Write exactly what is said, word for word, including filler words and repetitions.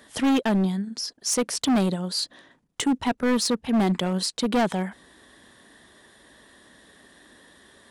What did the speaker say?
three onions, six tomatoes, two peppers or pimentos together.